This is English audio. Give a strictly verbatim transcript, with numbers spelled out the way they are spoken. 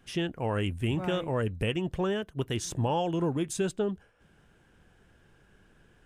or a vinca right. or a bedding plant with a small little root system,